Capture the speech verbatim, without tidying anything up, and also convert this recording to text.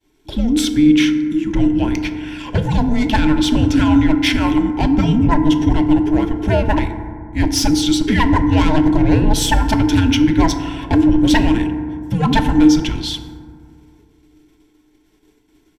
Cold speech you don't like. Over the weekend in a small town near Chatham, a billboard was put up on a private property. It's since disappeared, but while it got all sorts of attention because of what was on it. Four different messages.